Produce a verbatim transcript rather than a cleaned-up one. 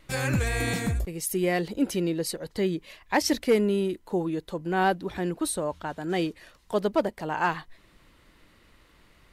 dhegeystayaal intiinii la socotay cashirkeennii kow iyo tobnaad waxaynu ku soo qaadanay qodobada kale ah